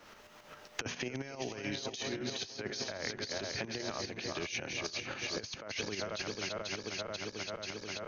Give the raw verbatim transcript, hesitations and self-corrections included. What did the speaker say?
The female lays two to six eggs, depending on the conditions, especially